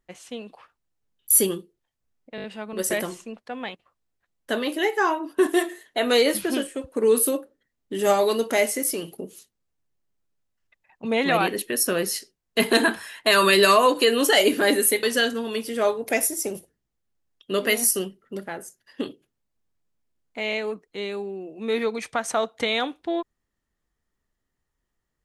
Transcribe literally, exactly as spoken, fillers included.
P S cinco. Sim, Eu jogo no você ps tam... cinco também. também que legal. É a maioria das pessoas que eu cruzo jogam no P S cinco. O A maioria melhor. das pessoas. É o melhor, o que não sei, mas eu sempre já normalmente jogo o P S cinco. No É, P S cinco, no caso. é, eu, eu- o meu jogo de passar o tempo